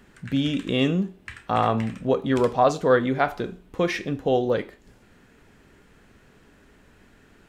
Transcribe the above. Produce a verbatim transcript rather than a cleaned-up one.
be in um, what your repository, you have to push and pull like